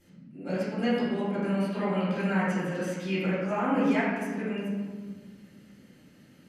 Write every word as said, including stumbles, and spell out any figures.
Респонденту було продемонстровано тринадцять зразків реклами, як дискриміна